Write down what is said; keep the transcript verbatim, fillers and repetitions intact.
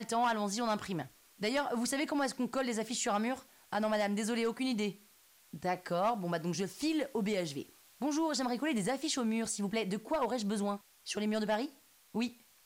le temps, allons-y, on imprime. D'ailleurs, vous savez comment est-ce qu'on colle les affiches sur un mur? Ah non madame, désolé, aucune idée. D'accord, bon bah donc je file au B H V. Bonjour, j'aimerais coller des affiches au mur, s'il vous plaît. De quoi aurais-je besoin? Sur les murs de Paris? Oui.